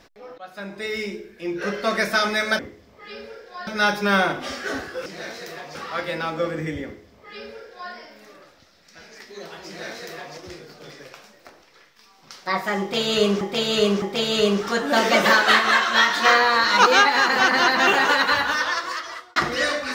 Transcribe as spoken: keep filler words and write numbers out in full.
बसंती, इन कुत्तों के सामने मत नाचना। Okay, now go with helium. बसंती, तीन तीन कुत्तों के सामने मत नाचना।